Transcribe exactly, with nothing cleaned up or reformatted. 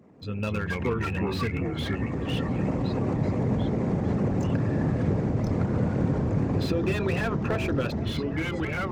There's another explosion in the city. So again, we have a pressure vessel. So again, we have